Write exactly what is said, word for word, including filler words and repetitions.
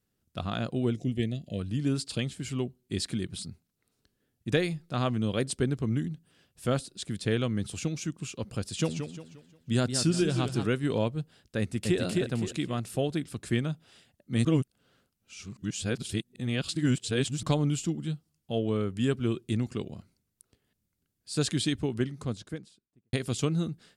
Der har jeg O L-guldvinder og ligeledes træningsfysiolog Eskild Ebbesen. I dag der har vi noget rigtig spændende på menuen. Først skal vi tale om menstruationscyklus og præstation. Vi har tidligere haft et review oppe, der indikerede, at der måske var en fordel for kvinder. Men der kommer et nyt studie, og øh, vi er blevet endnu klogere. Så skal vi se på, hvilken konsekvens det kan have for sundheden,